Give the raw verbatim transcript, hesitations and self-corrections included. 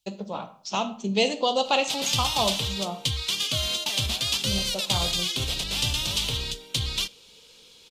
lá, sabe? De vez em quando aparecem uns famosos lá nessa casa.